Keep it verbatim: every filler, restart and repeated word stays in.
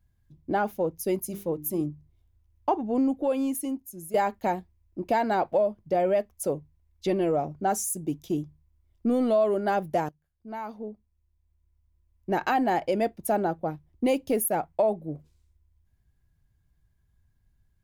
n'afọ twenty fourteen. Ọ bụbu nnukwu onye isi ntụziaka nke a na-akpọ Director General n'asụsụ Bekee n'ụlọ ọrụ NAFDAC na-ahụ na a na-emepụta nakwa na-ekesa ọgwụ